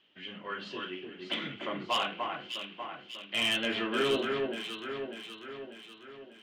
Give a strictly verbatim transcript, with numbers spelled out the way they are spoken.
or acidity from the body. And there's a real, there's a real, there's a real, there's a real, there's a real